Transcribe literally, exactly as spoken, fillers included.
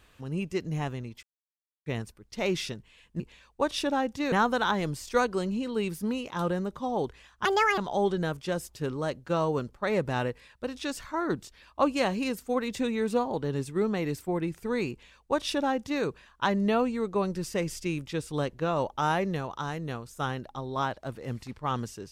when he didn't have any transportation. What should I do? Now that I am struggling, he leaves me out in the cold. I know I'm old enough just to let go and pray about it, but it just hurts. Oh yeah, he is forty-two years old and his roommate is forty-three. What should I do? I know you were going to say, Steve, just let go. I know, I know, signed a lot of empty promises.